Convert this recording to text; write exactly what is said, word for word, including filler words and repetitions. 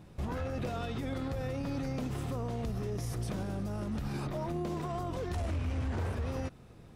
What are you waiting for this time? I'm overplaying.